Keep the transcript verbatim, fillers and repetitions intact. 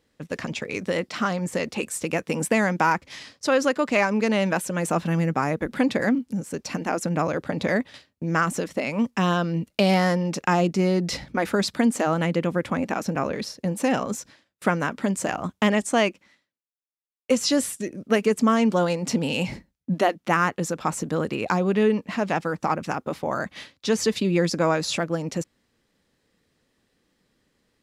of the country, the times that it takes to get things there and back. So I was like, okay, I'm going to invest in myself and I'm going to buy a big printer. It's a ten thousand dollars printer, massive thing. Um, and I did my first print sale and I did over twenty thousand dollars in sales from that print sale. And it's like, it's just like, it's mind blowing to me that that is a possibility. I wouldn't have ever thought of that before. Just a few years ago, I was struggling to